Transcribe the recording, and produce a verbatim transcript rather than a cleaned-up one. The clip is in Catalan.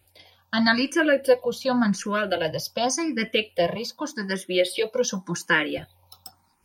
Analitza l'execució mensual de la despesa i detecta riscos de desviació pressupostària.